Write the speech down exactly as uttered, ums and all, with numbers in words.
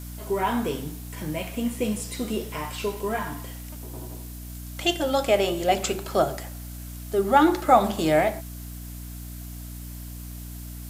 Grounding, connecting things to the actual ground. Take a look at an electric plug. The round prong here